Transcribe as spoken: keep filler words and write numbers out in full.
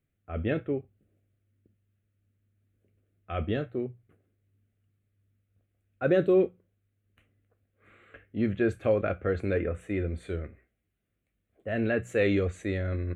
À bientôt. À bientôt. À bientôt. You've just told that person that you'll see them soon. Then let's say you'll see them